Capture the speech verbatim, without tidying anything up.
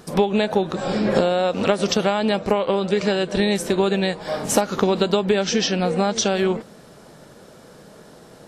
Zbog nekog e, razočaranja pro, dvije hiljade trinaeste. godine svakako da dobija još više na značaju.